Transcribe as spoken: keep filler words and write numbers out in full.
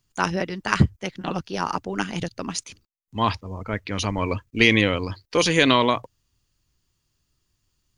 hyödyntää teknologiaa apuna ehdottomasti. Mahtavaa, kaikki on samoilla linjoilla. Tosi hienoa olla